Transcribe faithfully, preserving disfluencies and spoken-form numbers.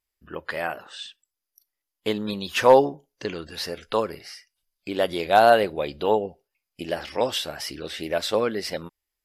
bloqueados. El mini show de los desertores y la llegada de Guaidó y las rosas y los girasoles en